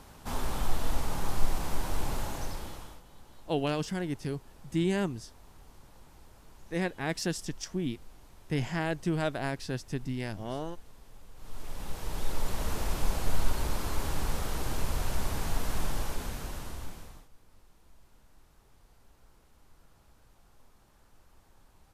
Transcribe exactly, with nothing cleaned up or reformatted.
Oh, what I was trying to get to, D Ms. They had access to tweet. They had to have access to D Ms. Huh?